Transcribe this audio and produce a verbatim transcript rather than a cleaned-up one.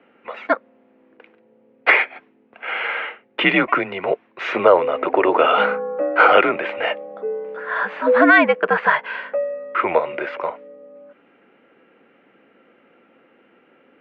ます。桐生君にも素直なところがあるんですね。遊ばないでください。不満ですか？